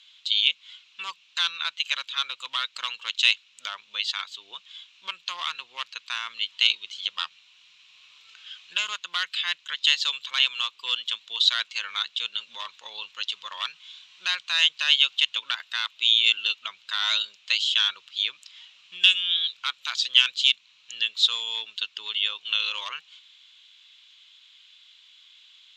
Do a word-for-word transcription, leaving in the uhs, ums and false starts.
ជាមកកាន់អធិការដ្ឋាននគរបាលក្រុងក្រចេះដើម្បីសាកសួរបន្តអនុវត្តទៅតាមនីតិវិធីច្បាប់ដែលរដ្ឋបាលខេត្តក្រចេះសូមថ្លែងអំណរគុណចំពោះសាធារណជននិងបងប្អូនប្រជាពលរដ្ឋដែលតែងតែយកចិត្តទុកដាក់ការពារលើកដំកើងទេសយានុភាពនិងអត្តសញ្ញាណជាតិនិងសូមទទួលយកនៅរាល់